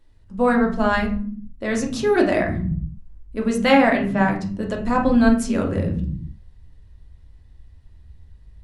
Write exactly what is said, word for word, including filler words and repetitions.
The boy replied, "There is a cure there." It was there, in fact, that the papal nuncio lived.